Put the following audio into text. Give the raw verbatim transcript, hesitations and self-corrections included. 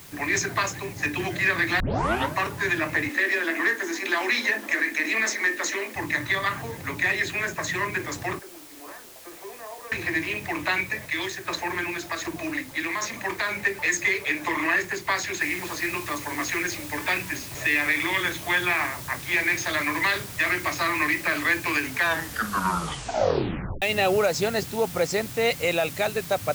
Con ese pasto se tuvo que ir a arreglar la parte de la periferia de la glorieta, es decir, la orilla, que requería una cimentación, porque aquí abajo lo que hay es una estación de transporte multimodal. Entonces fue una obra de ingeniería importante que hoy se transforma en un espacio público. Y lo más importante es que en torno a este espacio seguimos haciendo transformaciones importantes. Se arregló la escuela aquí anexa a la normal, ya me pasaron ahorita el reto del C A M. La inauguración estuvo presente el alcalde Tapatía.